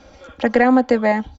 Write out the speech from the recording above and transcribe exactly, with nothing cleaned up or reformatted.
программа тв